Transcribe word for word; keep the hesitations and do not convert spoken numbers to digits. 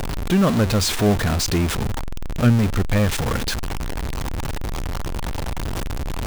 Do not let us forecast evil, only prepare for it.